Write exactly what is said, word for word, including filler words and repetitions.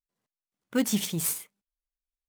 Petit-fils.